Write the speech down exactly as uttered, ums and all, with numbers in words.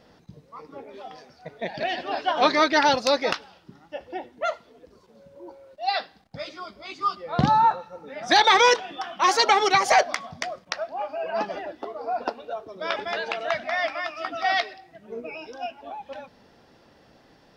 اوكي اوكي حارس اوكي زين محمود احسن محمود احسن